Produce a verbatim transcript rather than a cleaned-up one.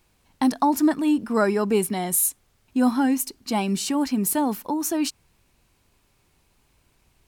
and ultimately grow your business. Your host, James Short himself, also